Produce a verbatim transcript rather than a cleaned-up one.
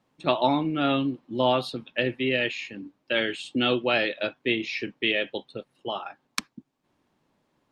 To all known laws of aviation, there is no way a bee should be able to fly.